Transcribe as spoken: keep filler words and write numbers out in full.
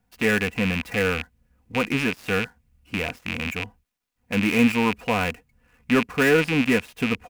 stared at him in terror. "What is it, sir?" he asked the angel. And the angel replied, "Your prayers and gifts to the